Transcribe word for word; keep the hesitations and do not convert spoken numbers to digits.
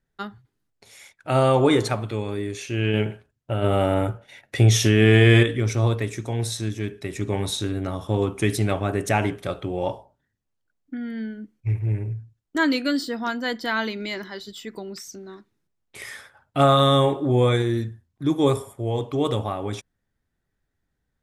啊，呃，我也差不多，也是，呃，平时有时候得去公司就得去公司，然后最近的话在家里比较多。嗯，嗯哼。那你更喜欢在家里面还是去公司呢？呃，我如果活多的话，我。